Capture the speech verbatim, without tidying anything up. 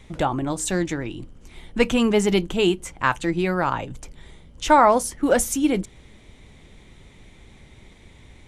abdominal surgery. The king visited Kate after he arrived. Charles, who acceded